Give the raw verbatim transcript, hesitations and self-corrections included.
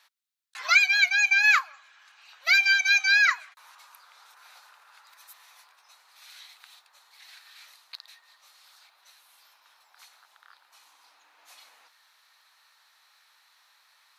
No, no, no, no! No, no, no, no!